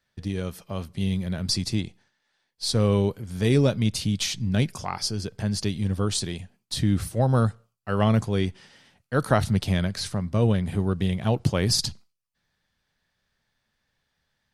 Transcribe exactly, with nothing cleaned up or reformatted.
idea of, of being an M C T. So they let me teach night classes at Penn State University to former, ironically, aircraft mechanics from Boeing who were being outplaced.